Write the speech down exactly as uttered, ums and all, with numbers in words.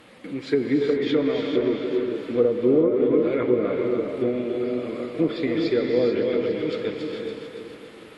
um serviço adicional pelo morador da área rural, com a consciência lógica da busca